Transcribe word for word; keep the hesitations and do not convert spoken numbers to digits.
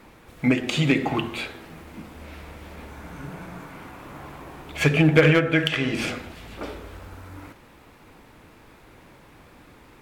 Mais qui l'écoute? C'est une période de crise.